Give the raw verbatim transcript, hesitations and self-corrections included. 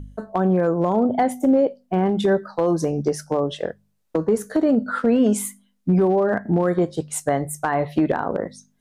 on your loan estimate and your closing disclosure. So this could increase your mortgage expense by a few dollars.